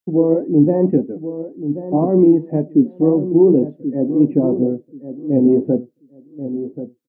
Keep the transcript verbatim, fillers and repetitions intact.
were invented, armies had to throw bullets at each other, and if a, and if a